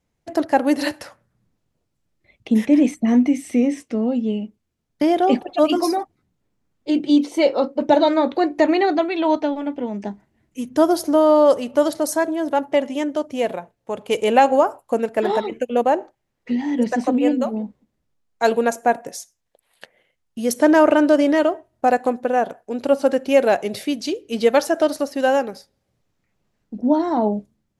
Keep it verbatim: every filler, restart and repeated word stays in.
el carbohidrato. Qué interesante es esto, oye. Pero Escúchame, ¿y todos, cómo? Y, y se, o- perdón, no, cuen- termina de contarme y luego te hago una pregunta. y todos lo, y todos los años van perdiendo tierra, porque el agua, con el ¡Ah! calentamiento global, Claro, está está comiendo subiendo. algunas partes. Y están ahorrando dinero para comprar un trozo de tierra en Fiji y llevarse a todos los ciudadanos. ¡Wow!